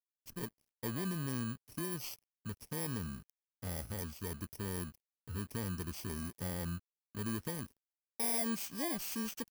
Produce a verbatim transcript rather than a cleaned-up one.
a woman named Phyllis McCommon uh, has uh, declared her candidacy. Um, what do you think? Um, yes, she's